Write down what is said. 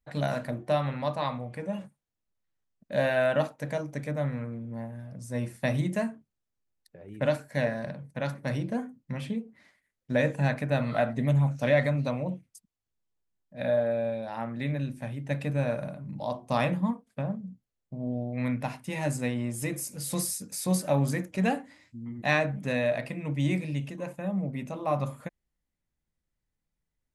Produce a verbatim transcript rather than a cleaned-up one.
أكلة أكلتها من مطعم وكده. آه رحت أكلت كده من آه، زي فاهيتا. بعيد. فراخ آه فراخ فاهيتا ماشي. لقيتها كده مقدمينها بطريقة جامدة موت. آه عاملين الفاهيتا كده مقطعينها فاهم. ومن تحتيها زي زيت صوص صوص أو زيت كده. مم. قاعد آه، أكنه بيغلي كده فاهم وبيطلع دخان.